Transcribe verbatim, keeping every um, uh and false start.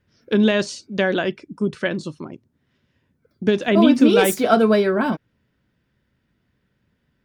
unless they're like good friends of mine. But I oh, need to like the other way around.